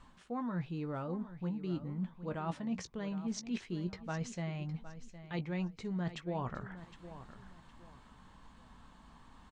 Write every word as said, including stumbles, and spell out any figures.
Former hero, when beaten, would often explain his defeat by saying, "I drank too much water."